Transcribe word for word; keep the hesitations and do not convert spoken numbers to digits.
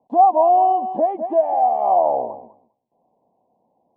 Double takedown!